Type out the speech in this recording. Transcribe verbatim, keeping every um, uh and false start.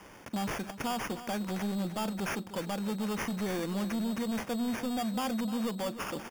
naszych czasów, tak, bo żyjemy bardzo szybko, bardzo dużo się dzieje, młodzi ludzie nastawieni są na bardzo dużo bodźców.